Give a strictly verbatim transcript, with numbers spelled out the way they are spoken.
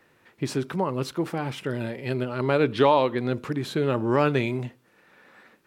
He says, come on, let's go faster. And, I, and I'm at a jog, and then pretty soon I'm running.